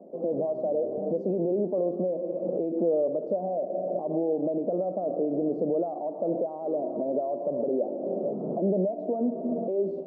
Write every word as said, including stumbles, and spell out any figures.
में बहुत सारे, जैसे कि मेरे भी पड़ोस में एक बच्चा है, अब वो मैं निकल रहा था तो एक दिन मुझसे बोला और कल क्या हाल है, मैंने कहा और कब बढ़िया। And the next one is